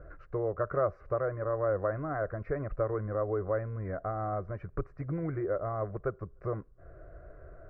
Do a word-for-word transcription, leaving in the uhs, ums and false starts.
что как раз Вторая мировая война и окончание Второй мировой войны, а, значит, подстегнули а, вот этот...